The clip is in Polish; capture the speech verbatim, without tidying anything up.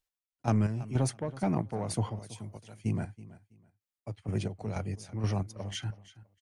A my i rozpłakaną połasuchować się potrafimy — odpowiedział kulawiec, mrużąc oczy.